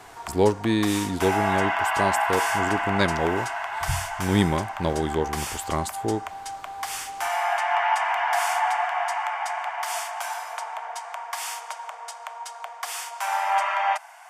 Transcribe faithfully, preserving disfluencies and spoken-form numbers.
изложби, изложени нови пространства, между другото не много, но има ново изложено пространство.